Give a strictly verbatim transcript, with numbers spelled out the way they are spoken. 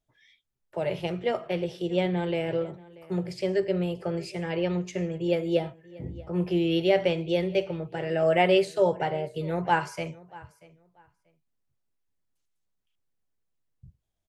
Por ejemplo, elegiría no leerlo. Como que siento que me condicionaría mucho en mi día a día. Como que viviría pendiente como para lograr eso o para que no pase.